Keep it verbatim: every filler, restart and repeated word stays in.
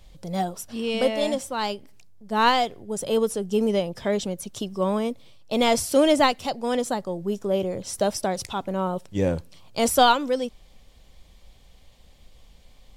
something else. Yeah. But then it's like God was able to give me the encouragement to keep going. And as soon as I kept going, it's like a week later, stuff starts popping off. Yeah. And so I'm really